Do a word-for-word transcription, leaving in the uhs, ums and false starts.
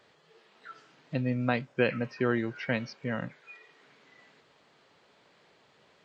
And then make that material transparent.